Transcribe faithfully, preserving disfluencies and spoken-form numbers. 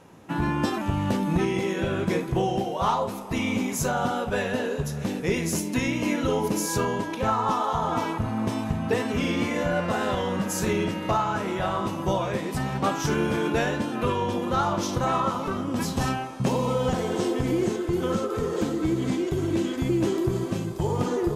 Nirgendwo auf dieser Welt ist die Luft so klar, denn hier bei uns in Bayern Voit am schönen Donaustrand.